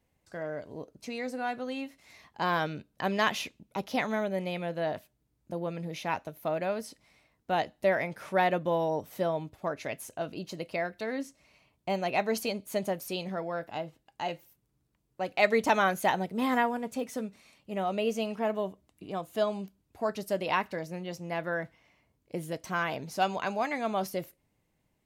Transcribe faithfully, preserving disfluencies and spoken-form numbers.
two years ago, I believe. Um, I'm not sure. I can't remember the name of the the woman who shot the photos, but they're incredible film portraits of each of the characters. And like ever since since I've seen her work, I've I've like every time I'm on set, I'm like, man, I want to take some, you know, amazing, incredible, you know, film portraits of the actors, and just never is the time. So I'm I'm wondering almost if